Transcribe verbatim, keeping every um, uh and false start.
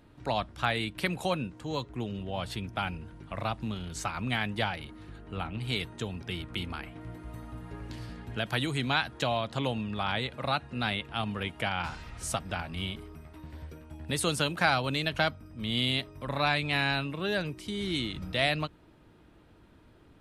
ปลอดภัยเข้มข้นทั่วกรุงวอชิงตันรับมือสามงานใหญ่หลังเหตุโจมตีปีใหม่และพายุหิมะจ่อถล่มหลายรัฐในอเมริกาสัปดาห์นี้ในส่วนเสริมข่าววันนี้นะครับมีรายงานเรื่องที่แดน